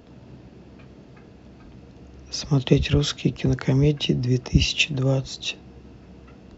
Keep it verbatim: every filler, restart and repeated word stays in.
смотреть русские кинокомедии две тысячи двадцать